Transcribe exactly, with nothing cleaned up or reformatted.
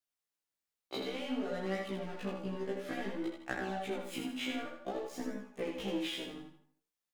Today, Will and Arjun are talking with a friend about your future autumn vacation.